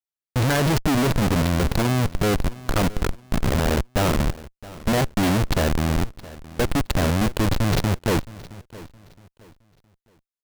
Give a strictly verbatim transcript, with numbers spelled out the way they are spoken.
His Majesty listened to me with one first comfort when I was done. Matthew, said he, let me tell you, gives me some place.